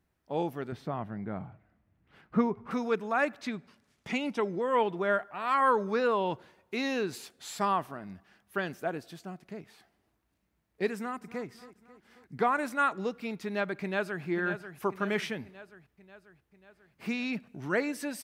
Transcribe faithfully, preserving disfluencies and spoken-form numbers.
over the sovereign God, who, who would like to paint a world where our will is sovereign. Friends, that is just not the case. It is not the case. God is not looking to Nebuchadnezzar here for permission. He raises